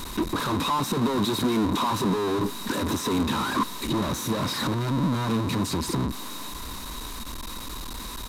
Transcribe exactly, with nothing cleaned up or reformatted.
Compossible just mean possible at the same time. Yes, yes. Not, not inconsistent.